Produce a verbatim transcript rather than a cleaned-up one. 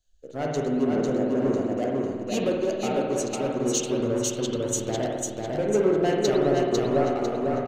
ರಾಜ್ಯದಲ್ಲಿ ಈ ಬಗ್ಗೆ ಈ ಬಗ್ಗೆ ಸಚಿವ ಗಿರೀಶ್ ಕಾರ್ನಾಡ್ ಸ್ಪಷ್ಟಪಡಿಸಿದ್ದಾರೆ. ಬೆಂಗಳೂರಿನ ಚಾಮರಾಜನಗರ